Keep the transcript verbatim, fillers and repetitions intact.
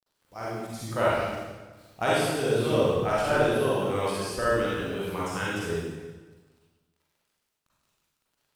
Why would you do that? I used to as well. I tried it as well when I was experimenting with my timetable.